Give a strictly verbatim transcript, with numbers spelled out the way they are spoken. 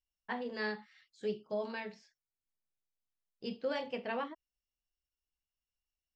página, su e-commerce. ¿Y tú en qué trabajas?